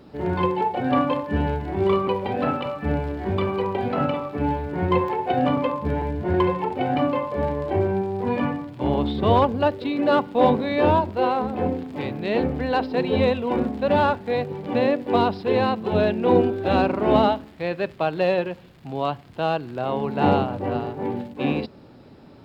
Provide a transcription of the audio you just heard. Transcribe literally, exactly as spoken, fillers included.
Vos sos la china fogueada, en el placer y el ultraje, te he paseado en un carruaje de Palermo hasta la Olada. Y